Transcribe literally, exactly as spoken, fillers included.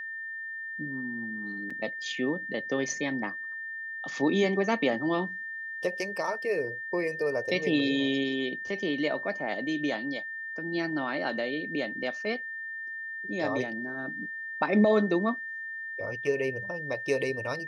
Ừm, để chút để tôi xem nào. Ở Phú Yên có giáp biển không không? Chắc chắn có chứ, Phú Yên tôi là Thế tỉnh ven biển mà. thì thế thì liệu có thể đi biển nhỉ? Tôi nghe nói ở đấy biển đẹp phết, như là Trời, biển ờ, Bãi Môn đúng không? trời chưa đi mà nói mà chưa đi mà nói